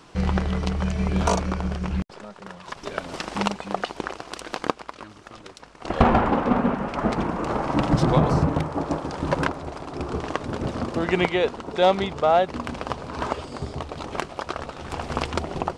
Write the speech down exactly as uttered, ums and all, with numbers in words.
Ja. It's not gonna... Yeah. It's close. We're gonna get dummied by